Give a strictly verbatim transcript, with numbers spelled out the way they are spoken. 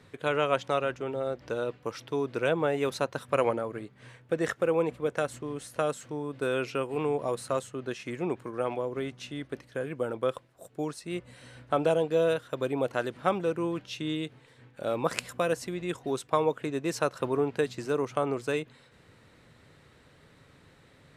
غږ آشنا راډیو د پښتو درېیمه یو ساعته خپرونه اورئ. په دې خپرونې کې به تاسو ستاسو د غږونو او ستاسو د شعرونو پروګرام واورئ چې په تکراري بڼه به خپور سي. همدارنګه خبري مطالب هم لرو چې مخکې خپاره سوي دي، خو اوس پام وکړئ د دې ساعت خبرونو ته چې زه روښان نورزی